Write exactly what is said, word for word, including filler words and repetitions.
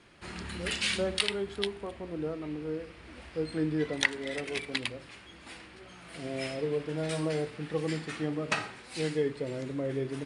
Back brake shoe കുഴപ്പമൊന്നുമില്ല, നമുക്ക് clean ചെയ്തിട്ടാൽ മതി, വേറെ കുഴപ്പമൊന്നുമില്ല. അതുപോലെ തന്നെ നമ്മൾ എയർ ഫിൽറ്ററൊക്കെ ഒന്ന് ചെക്ക് ചെയ്യുമ്പോൾ ഞാൻ കഴിച്ചാണ് അതിൻ്റെ മൈലേജിൻ്റെ